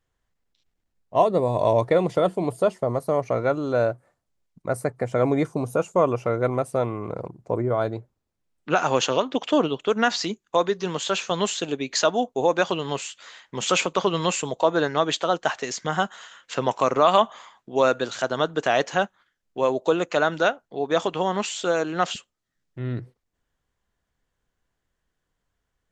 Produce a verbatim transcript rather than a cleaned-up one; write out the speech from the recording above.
اه ده بقى- هو كده مش شغال في مستشفى مثلا، هو شغال مثلا كان شغال مدير في مستشفى، ولا شغال مثلا طبيب عادي؟ لا هو شغال دكتور دكتور نفسي، هو بيدي المستشفى نص اللي بيكسبه وهو بياخد النص. المستشفى بتاخد النص مقابل ان هو بيشتغل تحت اسمها في مقرها وبالخدمات بتاعتها و- وكل الكلام ده، وبياخد هو نص لنفسه. امم.